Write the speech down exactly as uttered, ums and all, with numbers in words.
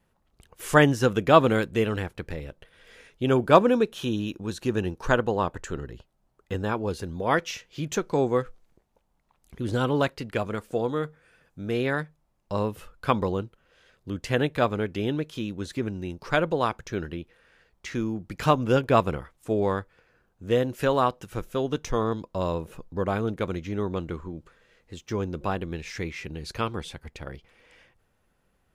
friends of the governor, they don't have to pay it. You know, Governor McKee was given incredible opportunity, and that was in March. He took over. He was not elected governor. Former mayor of Cumberland, Lieutenant Governor Dan McKee, was given the incredible opportunity to become the governor for then fill out the, fulfill the term of Rhode Island Governor Gina Raimondo, who has joined the Biden administration as Commerce Secretary.